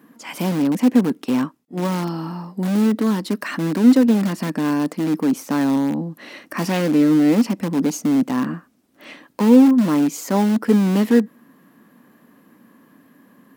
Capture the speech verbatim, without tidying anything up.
자세한 내용 살펴볼게요. 우와, 오늘도 아주 감동적인 가사가 들리고 있어요. 가사의 내용을 살펴보겠습니다. Oh, my song could never